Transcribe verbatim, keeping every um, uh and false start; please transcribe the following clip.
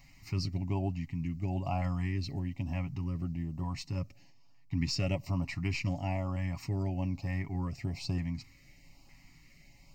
physical gold. You can do gold I R As, or you can have it delivered to your doorstep. It can be set up from a traditional I R A, a four oh one K, or a thrift savings.